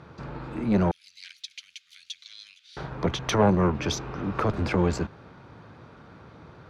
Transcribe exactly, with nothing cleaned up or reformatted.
you know, in the act of trying to prevent a goal. But Tyrone were just cutting through as it